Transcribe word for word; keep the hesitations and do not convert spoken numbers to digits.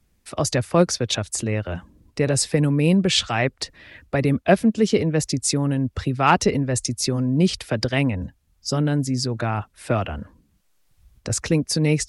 aus der Volkswirtschaftslehre, der das Phänomen beschreibt, bei dem öffentliche Investitionen private Investitionen nicht verdrängen, sondern sie sogar fördern. Das klingt zunächst